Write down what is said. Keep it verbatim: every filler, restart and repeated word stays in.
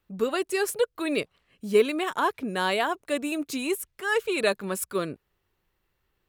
بہٕ ؤژھیوس نہٕ کُنہ ییٚلہ مےٚ اکھ نایاب قدیم چیز کٲفی رقمس کُن۔